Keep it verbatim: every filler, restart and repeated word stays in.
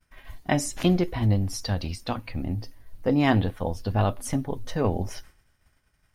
As independent studies document, the Neanderthals developed simple tools.